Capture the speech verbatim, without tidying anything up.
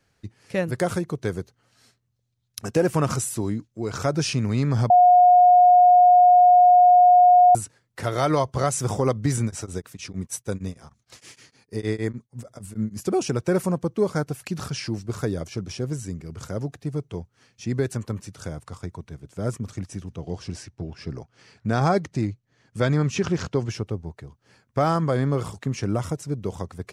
כן. וככה היא כותבת. הטלפון החסוי הוא אחד השינויים ה... אז קרא לו הפרס וכל הביזנס הזה, כפי שהוא מצטנע. ומסתבר שלטלפון הפתוח היה תפקיד חשוב בחייו של בשבט זינגר, בחייו וכתיבתו, שהיא בעצם תמצית חייו, ככה היא כותבת. ואז מתחיל ציטוט ארוך של סיפור שלו. נהגתי, ואני ממשיך לכתוב בשעות הבוקר. פעם בימים הרחוקים של לחץ ודוחק וכאב,